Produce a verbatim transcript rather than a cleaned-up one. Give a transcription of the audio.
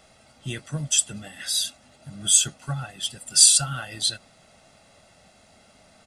He approached the mass and was surprised at the size and